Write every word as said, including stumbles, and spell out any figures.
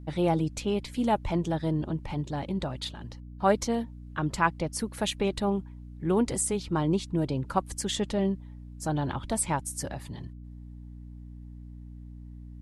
Realität vieler Pendlerinnen und Pendler in Deutschland. Heute, am Tag der Zugverspätung, lohnt es sich, mal nicht nur den Kopf zu schütteln, sondern auch das Herz zu öffnen.